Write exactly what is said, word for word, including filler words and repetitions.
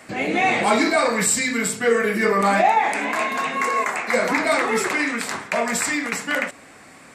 Amen. Oh, you got to receive the Spirit in here tonight. Yeah, yeah, we got to receive a receiving spirit.